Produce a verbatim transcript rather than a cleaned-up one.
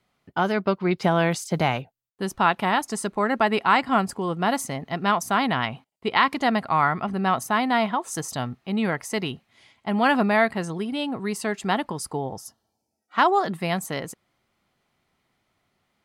and other book retailers today. This podcast is supported by the Icahn School of Medicine at Mount Sinai, the academic arm of the Mount Sinai Health System in New York City, and one of America's leading research medical schools. How will advances